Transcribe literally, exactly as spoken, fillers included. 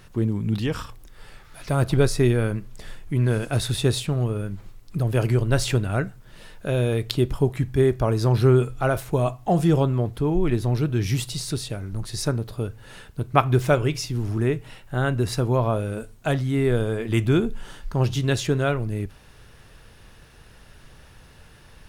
Vous pouvez nous, nous dire ? Alternatiba, c'est euh, une association euh, d'envergure nationale euh, qui est préoccupée par les enjeux à la fois environnementaux et les enjeux de justice sociale. Donc c'est ça notre, notre marque de fabrique, si vous voulez, hein, de savoir euh, allier euh, les deux. Quand je dis national, on est